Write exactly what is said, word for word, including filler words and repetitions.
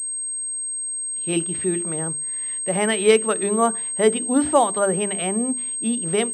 Helgi følte med ham. Da han og Erik var yngre, havde de udfordret hinanden i, hvem